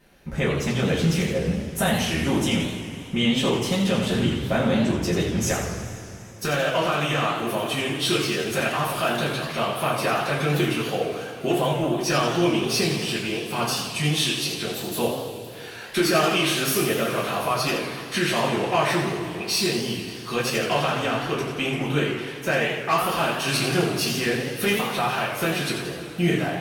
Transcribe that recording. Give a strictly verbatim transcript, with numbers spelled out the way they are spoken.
配偶签证的申请人暂时入境，免受签证审理繁文缛节的影响。在澳大利亚国防军涉嫌在阿富汗战场上犯下战争罪之后，国防部向多名现役士兵发起军事行政诉讼。这项历时四年的调查发现，至少有二十五名现役和前澳大利亚特种兵部队在阿富汗执行任务期间非法杀害三十九人，虐待